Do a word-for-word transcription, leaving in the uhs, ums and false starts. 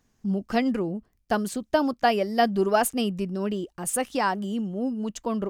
ಮುಖಂಡ್ರು ತಮ್ ಸುತ್ತಮುತ್ತ ಎಲ್ಲ ದುರ್ವಾಸನೆ ಇದ್ದಿದ್ ನೋಡಿ ಅಸಹ್ಯ ಆಗಿ ಮೂಗ್ ಮುಚ್ಕೊಂಡ್ರು.